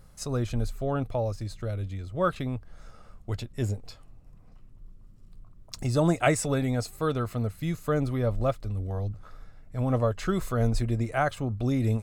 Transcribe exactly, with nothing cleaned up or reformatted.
isolationist foreign policy strategy is working, which it isn't. He's only isolating us further from the few friends we have left in the world, and one of our true friends who did the actual bleeding